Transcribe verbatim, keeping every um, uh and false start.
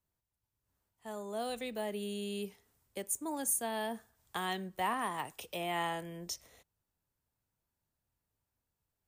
Hello, everybody. It's Melissa. I'm back, and